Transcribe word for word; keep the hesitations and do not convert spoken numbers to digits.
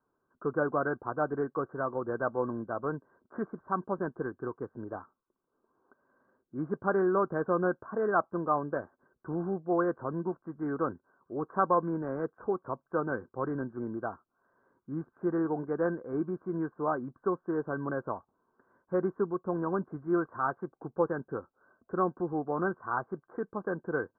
그 결과를 받아들일 것이라고 내다본 응답은 칠십삼 퍼센트를 기록했습니다. 이십팔 일로 대선을 팔 일 앞둔 가운데 두 후보의 전국 지지율은 오차 범위 내의 초접전을 벌이는 중입니다. 이십칠 일 공개된 에이비씨 뉴스와 입소스의 설문에서 해리스 부통령은 지지율 사십구 퍼센트, 트럼프 후보는 사십칠 퍼센트를